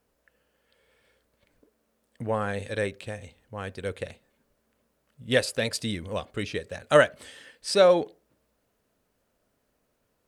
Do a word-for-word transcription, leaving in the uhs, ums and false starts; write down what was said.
Why at eight K? Why I did okay. Yes, thanks to you. Well, appreciate that. All right. So